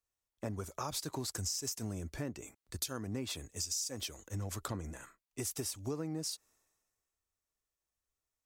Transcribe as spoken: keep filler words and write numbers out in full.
And with obstacles consistently impending, determination is essential in overcoming them. It's this willingness